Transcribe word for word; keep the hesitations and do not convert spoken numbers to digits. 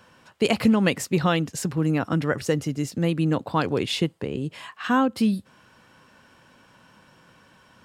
the economics behind supporting our underrepresented is maybe not quite what it should be. How do you,